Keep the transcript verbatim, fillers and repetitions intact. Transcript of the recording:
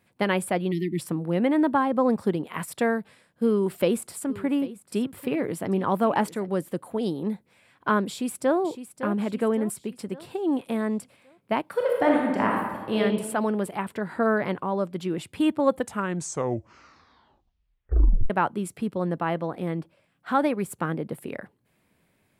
Then I said, you know, there were some women in the Bible, including Esther, who faced some pretty faced deep some fears. Pretty I mean, although fears. Esther was the queen, um, she still, she still um, had to go still, in and speak to the king, and that could have been her death. And someone was after her and all of the Jewish people at the time. So about these people in the Bible and how they responded to fear.